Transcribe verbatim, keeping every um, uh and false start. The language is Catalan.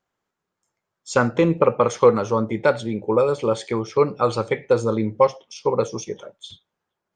S'entén per persones o entitats vinculades les que ho són als efectes de l'impost sobre societats.